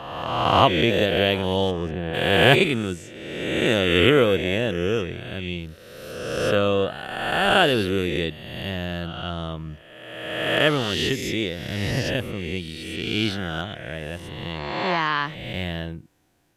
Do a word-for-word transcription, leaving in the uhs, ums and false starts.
I'll pick that dragon roll. Dragon was you know, a hero at the end, really. I mean, so I thought it was really good, and um, everyone should see it. I mean, I definitely think you should. Asian or not, right? That's the thing. Yeah. And